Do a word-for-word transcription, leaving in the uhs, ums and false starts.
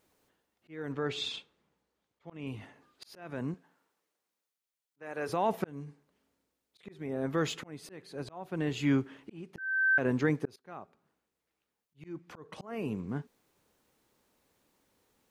here in verse twenty-seven, that as often, excuse me, in verse twenty-six, as often as you eat this bread and drink this cup, you proclaim